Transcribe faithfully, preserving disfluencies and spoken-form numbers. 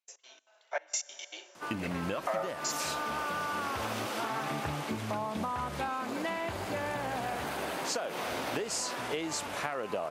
In the Milky Desk. So, this is paradise.